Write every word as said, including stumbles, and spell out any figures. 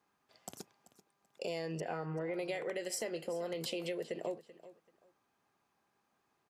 And um, we're going to get rid of the semicolon and change it with an open.